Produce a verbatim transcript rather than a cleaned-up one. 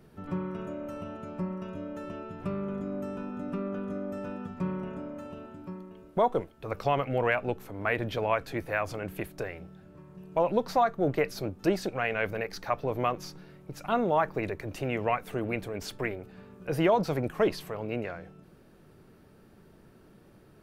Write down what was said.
Welcome to the Climate and Water Outlook for May to July two thousand fifteen. While it looks like we'll get some decent rain over the next couple of months, it's unlikely to continue right through winter and spring, as the odds have increased for El Niño.